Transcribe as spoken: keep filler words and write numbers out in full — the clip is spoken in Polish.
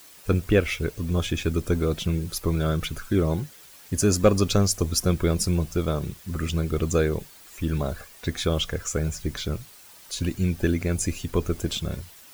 Ten pierwszy odnosi się do tego, o czym wspomniałem przed chwilą i co jest bardzo często występującym motywem w różnego rodzaju filmach czy książkach science fiction, czyli inteligencje hipotetyczne,